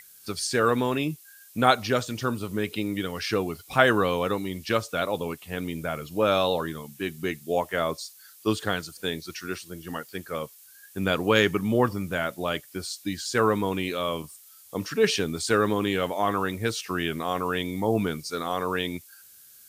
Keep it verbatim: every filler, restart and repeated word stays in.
of ceremony, not just in terms of making, you know, a show with pyro. I don't mean just that, although it can mean that as well, or, you know, big, big walkouts, those kinds of things, the traditional things you might think of in that way. But more than that, like this, the ceremony of um, tradition, the ceremony of honoring history and honoring moments and honoring